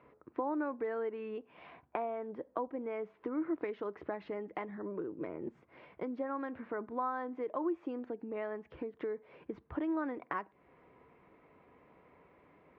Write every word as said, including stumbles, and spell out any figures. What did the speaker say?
vulnerability and openness through her facial expressions and her movements. In Gentlemen Prefer Blondes, it always seems like Marilyn's character is putting on an act